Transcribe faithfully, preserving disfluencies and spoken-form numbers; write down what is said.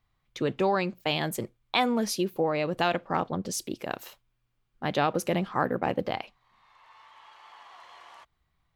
to adoring fans and endless euphoria without a problem to speak of. My job was getting harder by the day.